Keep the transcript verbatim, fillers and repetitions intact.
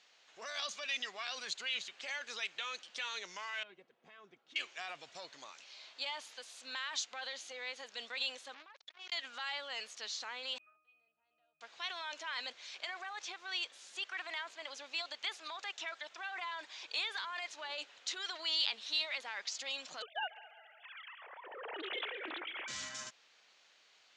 Where else but in your wildest dreams do characters like Donkey Kong and Mario get to pound the cute out of a Pokemon? Yes, the Smash Brothers series has been bringing some much-needed violence to shiny, happy Nintendo for quite a long time, and in a relatively secretive announcement, it was revealed that this multi-character throwdown is on its way to the Wii, and here is our extreme close.